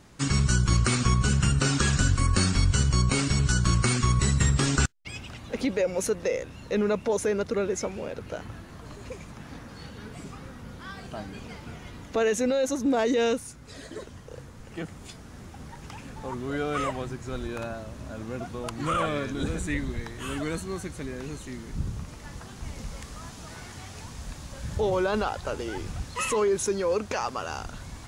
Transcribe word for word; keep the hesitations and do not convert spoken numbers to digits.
Aquí vemos a Adele en una pose de naturaleza muerta. Parece uno de esos mayas. Qué orgullo de la homosexualidad, Alberto. No, no es así, güey. Algunas homosexualidad es así, güey. Hola, Natalie. Soy el señor Cámara.